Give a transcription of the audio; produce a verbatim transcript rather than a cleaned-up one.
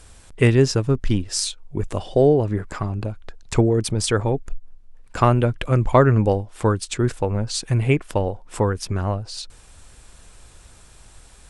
It is of a piece with the whole of your conduct towards Mister Hope, conduct unpardonable for its truthfulness and hateful for its malice.